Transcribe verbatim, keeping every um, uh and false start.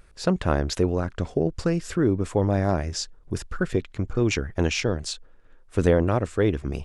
Sometimes they will act a whole play through before my eyes, with perfect composure and assurance, for they are not afraid of me.